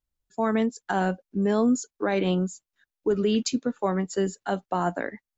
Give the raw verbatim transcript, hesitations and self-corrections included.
performance of Milne's writings would lead to performances of Bother.